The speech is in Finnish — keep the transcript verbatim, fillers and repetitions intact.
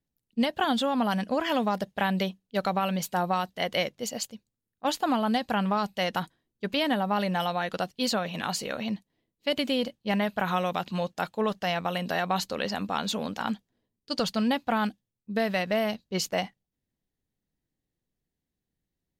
Nebra on suomalainen urheiluvaatebrändi, joka valmistaa vaatteet eettisesti. Ostamalla Nebran vaatteita jo pienellä valinnalla vaikutat isoihin asioihin. Fetitid ja Nebra haluavat muuttaa kuluttajien valintoja vastuullisempaan suuntaan. Tutustu Nebraan double-u double-u double-u piste